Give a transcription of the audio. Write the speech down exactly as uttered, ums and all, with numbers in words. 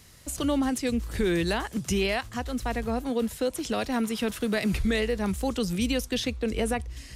Astronom Hans-Jürgen Köhler, der hat uns weitergeholfen. Rund vierzig Leute haben sich heute früh bei ihm gemeldet, haben Fotos, Videos geschickt und er sagt,